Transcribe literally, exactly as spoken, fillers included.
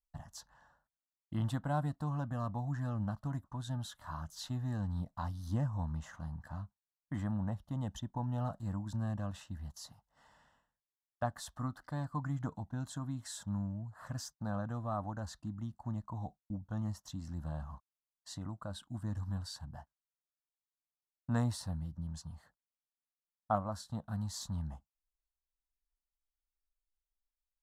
Jenže právě tohle byla bohužel natolik pozemská, civilní a jeho myšlenka, že mu nechtěně připomněla i různé další věci. Tak sprudka, jako když do opilcových snů chrstne ledová voda z kyblíku někoho úplně střízlivého, si Lukas uvědomil sebe. Nejsem jedním z nich. A vlastně ani s nimi.